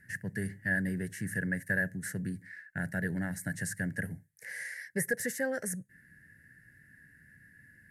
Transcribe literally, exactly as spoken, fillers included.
až po ty největší firmy, které působí tady u nás na českém trhu. Vy jste přišel z